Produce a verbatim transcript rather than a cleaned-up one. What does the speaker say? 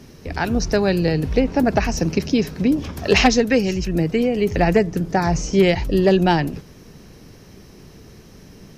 على المستوى البلاد ثم تحسن كيف كيف كبير. الحاجه الباهيه اللي في المهديه اللي في العدد نتاع السياح الالمان